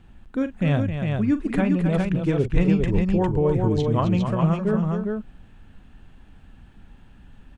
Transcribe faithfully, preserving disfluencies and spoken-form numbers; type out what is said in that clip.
Good man, Good man. Will you be Will kind you enough to give a penny to a poor boy who is yawning from hunger?